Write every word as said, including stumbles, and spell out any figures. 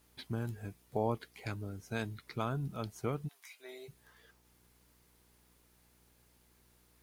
Both men had bought camels and climbed uncertainly